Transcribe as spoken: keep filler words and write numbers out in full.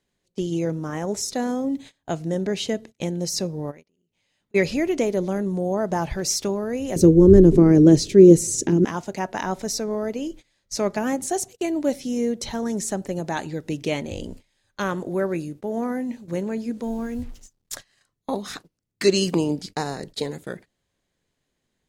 fifty-year milestone of membership in the sorority. We are here today to learn more about her story as a woman of our illustrious um, Alpha Kappa Alpha sorority. So, guys, let's begin with you telling something about your beginning. Um, where were you born? When were you born? Oh, good evening, uh, Jennifer.